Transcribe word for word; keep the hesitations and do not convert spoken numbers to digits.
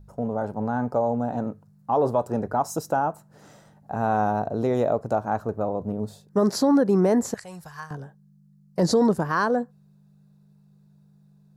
gronden waar ze vandaan komen en alles wat er in de kasten staat, uh, leer je elke dag eigenlijk wel wat nieuws. Want zonder die mensen geen verhalen. En zonder verhalen